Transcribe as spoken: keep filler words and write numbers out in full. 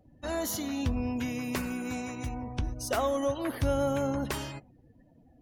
的心意，笑容和